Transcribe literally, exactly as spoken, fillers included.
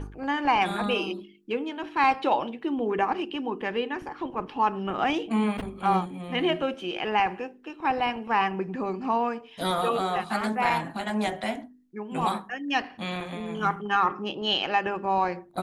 nó làm nó bị À. giống như nó pha trộn cái mùi đó thì cái mùi cà ri nó sẽ không còn thuần nữa ấy. Ừ, ừ, Ờ, Thế nên ừ. tôi chỉ làm cái cái khoai lang vàng bình thường thôi, Ờ, chôn ờ, là khoai nó lang ra. vàng, khoai lang Nhật đấy, Đúng đúng rồi, không? nó nhật Ừ, ừ, ngọt ngọt nhẹ nhẹ là được rồi.